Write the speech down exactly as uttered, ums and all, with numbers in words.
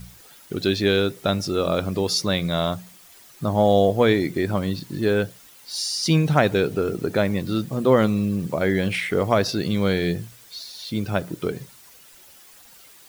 有这些单词啊，很多 slang 啊，然后会给他们一些心态的的的概念，就是很多人把语言学坏是因为心态不对。